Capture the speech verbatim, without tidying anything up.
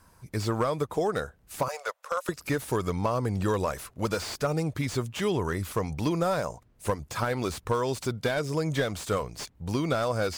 is around the corner. Find the perfect gift for the mom in your life with a stunning piece of jewelry from Blue Nile. From timeless pearls to dazzling gemstones, Blue Nile has